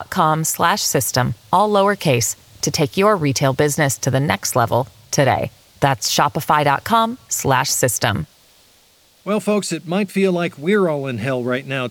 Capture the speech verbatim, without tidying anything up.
com slash system, all lowercase, to take your retail business to the next level today. That's shopify.com slash system. Well, folks, it might feel like we're all in hell right now